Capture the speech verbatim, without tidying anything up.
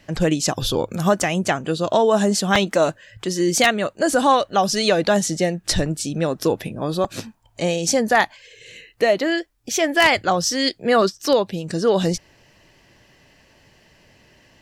推理小说，然后讲一讲就说哦我很喜欢一个就是现在没有，那时候老师有一段时间成绩没有作品，我说诶现在对就是现在老师没有作品，可是我很